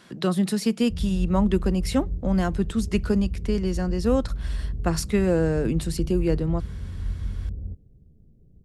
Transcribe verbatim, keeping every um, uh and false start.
Dans une société qui manque de connexion, on est un peu tous déconnectés les uns des autres parce que euh, une société où il y a de moins